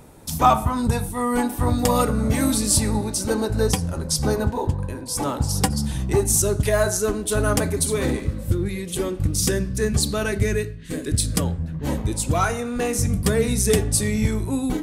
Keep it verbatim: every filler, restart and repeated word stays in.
Far from different from what amuses you. It's limitless, unexplainable, and it's nonsense. It's sarcasm trying to make its way through your drunken sentence. But I get it, that you don't. That's why it may seem crazy to you.